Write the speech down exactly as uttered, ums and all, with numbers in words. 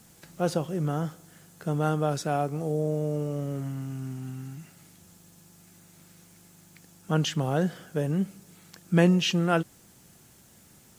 was auch immer, können wir einfach sagen, Om. Manchmal, wenn Menschen